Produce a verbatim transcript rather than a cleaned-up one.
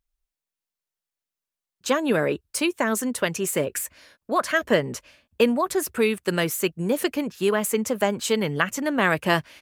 January two thousand twenty-six. What happened? In what has proved the most significant U S intervention in Latin America